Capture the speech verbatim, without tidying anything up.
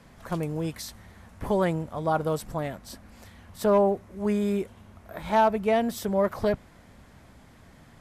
coming weeks, pulling a lot of those plants. So we have, again, some more clip